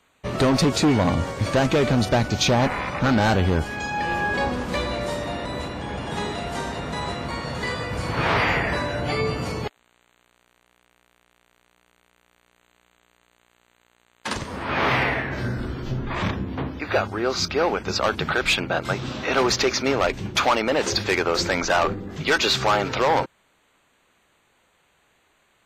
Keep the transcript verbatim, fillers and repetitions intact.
Don't take too long. If that guy comes back to chat, I'm out of here. You've got real skill with this art decryption, Bentley. It always takes me like twenty minutes to figure those things out. You're just flying through them.